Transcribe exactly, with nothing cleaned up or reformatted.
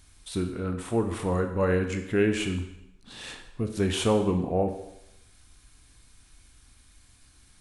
and fortified by education, but they seldom all